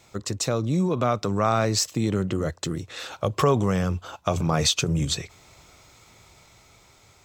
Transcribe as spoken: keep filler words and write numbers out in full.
to tell you about the Rise Theater Directory, a program of Maestro Music.